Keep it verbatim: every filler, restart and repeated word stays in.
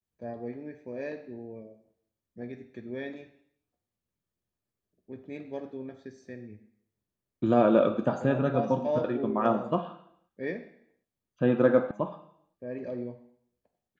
بتاع بيومي فؤاد وماجد الكدواني، واتنين برضو نفس السن يعني. لا لا، بتاع كانوا سيد رجب أربعة برضه أصحاب تقريبا و معاهم صح؟ إيه؟ سيد رجب صح؟ تقريبا أيوه.